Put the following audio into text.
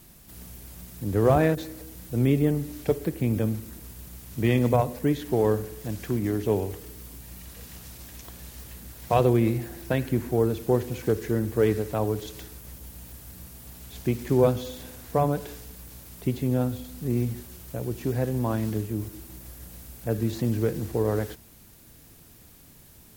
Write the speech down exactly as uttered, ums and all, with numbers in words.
And Darius the Median took the kingdom, being about threescore and two years old. Father, we thank you for this portion of Scripture and pray that thou wouldst speak to us from it, teaching us the that which you had in mind as you had these things written for our experience.